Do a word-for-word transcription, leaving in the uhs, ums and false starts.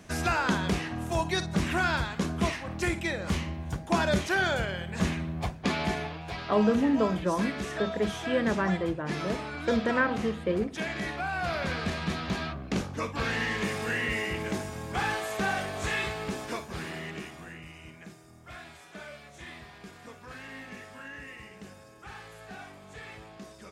Slime, forget the crime, 'cause we're taking quite a turn. Al damunt dels joncs, que creixien a banda i banda, centenars d'ocells